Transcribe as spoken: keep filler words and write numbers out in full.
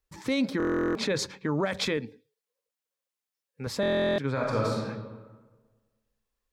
think you're righteous, you're wretched. And the same goes out to us today.